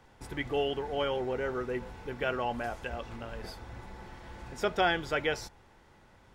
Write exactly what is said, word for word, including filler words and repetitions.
to be gold or oil or whatever, they, they've got it all mapped out and nice. And sometimes, I guess,